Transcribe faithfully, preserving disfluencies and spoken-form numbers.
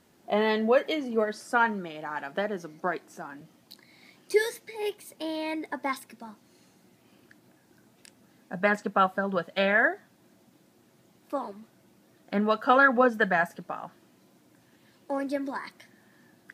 And then what is your sun made out of? That is a bright sun. Toothpicks and a basketball. A basketball filled with air? Foam. And what color was the basketball? Orange and black.